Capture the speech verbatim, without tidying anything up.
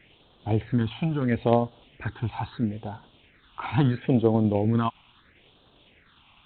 말씀에 순종해서 밭을 샀습니다. 그러나 이 순종은 너무나